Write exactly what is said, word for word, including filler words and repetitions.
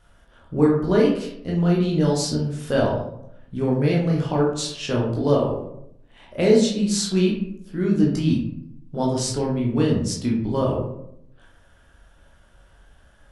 Where Blake and mighty Nelson fell, your manly hearts shall glow, as ye sweep through the deep, while the stormy winds do blow.